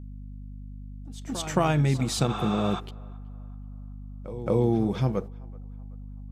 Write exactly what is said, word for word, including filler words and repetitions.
Let's try, Let's try maybe something like, oh, how about